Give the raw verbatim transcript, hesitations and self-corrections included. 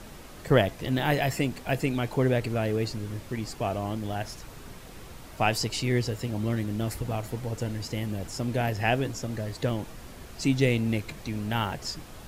Correct, and I, I think I think my quarterback evaluations have been pretty spot on the last five, six years. I think I'm learning enough about football to understand that some guys have it and some guys don't. C J and Nick do not.